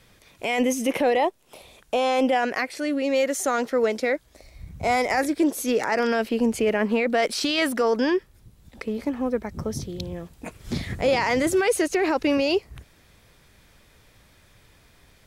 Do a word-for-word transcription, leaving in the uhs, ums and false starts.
And this is Dakota. And um, actually we made a song for Winter. And as you can see, I don't know if you can see it on here, but she is golden. Okay, you can hold her back close to you, you know. Uh, yeah, and this is my sister helping me.